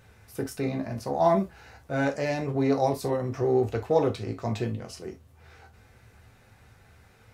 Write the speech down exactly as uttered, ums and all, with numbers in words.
sixteen, and so on. Uh, and we also improve the quality continuously.